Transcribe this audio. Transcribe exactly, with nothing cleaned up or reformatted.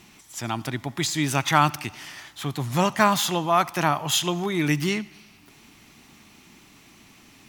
se nám tady popisují začátky. Jsou to velká slova, která oslovují lidi